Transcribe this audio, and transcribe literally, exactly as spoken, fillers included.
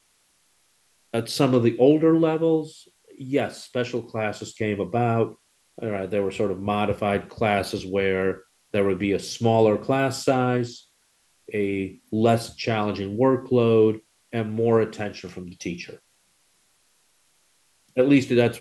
at some of the older levels, yes, special classes came about. All right, there were sort of modified classes where there would be a smaller class size, a less challenging workload, and more attention from the teacher. At least that's